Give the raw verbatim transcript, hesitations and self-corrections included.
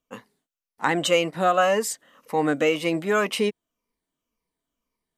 I'm Jane Perlez, former Beijing bureau chief.